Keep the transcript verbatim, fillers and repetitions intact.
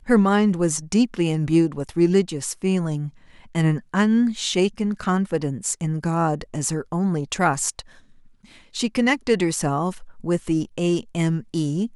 Her mind was deeply imbued with religious feeling and an unshaken confidence in God as her only trust. She connected herself with the A M E,